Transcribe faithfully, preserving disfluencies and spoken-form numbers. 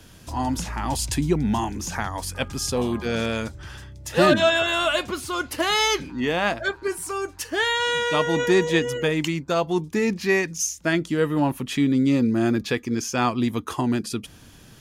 Mom's House to Your Mom's House, episode uh, ten. Yo, yo, yo, yo, episode ten! Yeah. Episode ten! Double digits, baby, double digits. Thank you, everyone, for tuning in, man, and checking this out. Leave a comment, subscribe.